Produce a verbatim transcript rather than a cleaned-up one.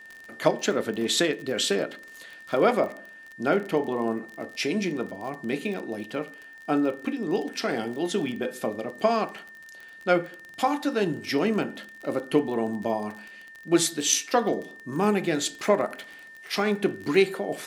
culture, if I dare say it, dare say it. However, now Toblerone are changing the bar, making it lighter, and they're putting the little triangles a wee bit further apart. Now, part of the enjoyment of a Toblerone bar was the struggle, man against product, trying to break off